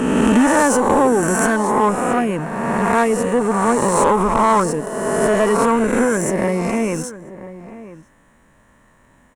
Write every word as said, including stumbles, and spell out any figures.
As a whole, the transport flame, the highest vivid whiteness overpowers it, so that its own appearance it maintains.